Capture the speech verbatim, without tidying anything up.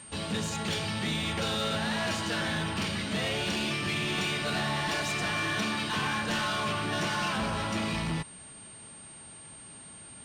This could be the last time, maybe the last time, I don't know.